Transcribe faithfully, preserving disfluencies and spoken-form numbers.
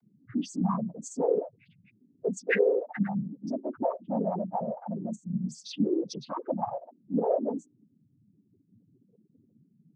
It's very um, difficult for a lot of our, our listeners to, to talk about wellness